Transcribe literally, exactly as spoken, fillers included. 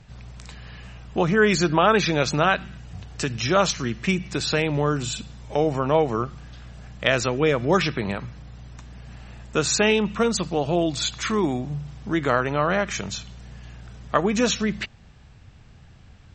Well, here he's admonishing us not to just repeat the same words over and over as a way of worshiping him. The same principle holds true regarding our actions. Are we just repeating